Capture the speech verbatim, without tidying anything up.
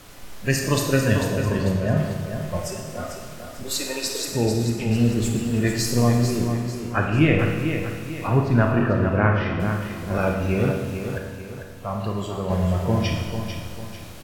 bezprostredného povolenia pacienta musí ministerstvo pomôcť dostupný registrovaný liek. Ak je, a hoci napríklad na bráži, ale ak je, tam to rozhodovanie má končiť.